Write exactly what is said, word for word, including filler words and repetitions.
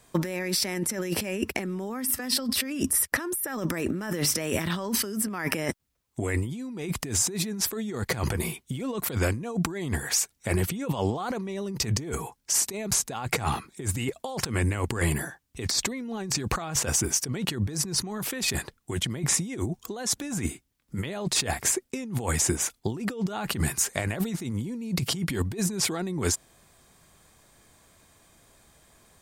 berry chantilly cake, and more special treats. Come celebrate Mother's Day at Whole Foods Market. When you make decisions for your company, you look for the no-brainers. And if you have a lot of mailing to do, Stamps dot com is the ultimate no-brainer. It streamlines your processes to make your business more efficient, which makes you less busy. Mail checks, invoices, legal documents, and everything you need to keep your business running with